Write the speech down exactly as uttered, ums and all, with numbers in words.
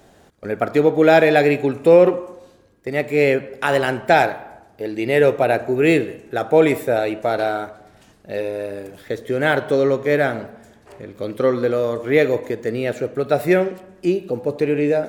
Con el Partido Popular el agricultor tenía que adelantar el dinero para cubrir la póliza y para eh, gestionar todo lo que eran el control de los riesgos que tenía su explotación y con posterioridad